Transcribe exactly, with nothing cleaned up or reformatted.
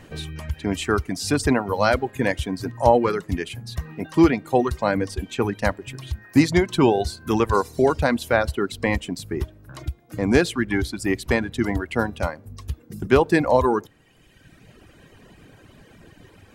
to ensure consistent and reliable connections in all weather conditions, including colder climates and chilly temperatures. These new tools deliver a four times faster expansion speed, and this reduces the expanded tubing return time. The built-in auto